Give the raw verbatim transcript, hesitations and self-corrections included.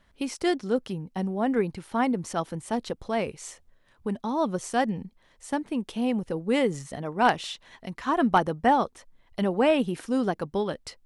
He stood looking and wondering to find himself in such a place, when all of a sudden something came with a whiz and a rush and caught him by the belt, and away he flew like a bullet.